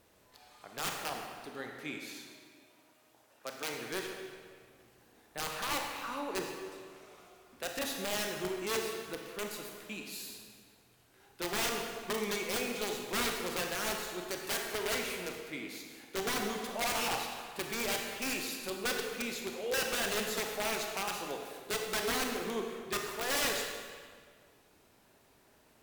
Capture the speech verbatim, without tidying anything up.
I've not come to bring peace, but bring division. Now, how, how is it that this man who is the Prince of Peace, the one whom the angel's birth was announced with the declaration of peace, the one who taught us to be at peace, to live at peace with all men insofar as possible, the, the one who declares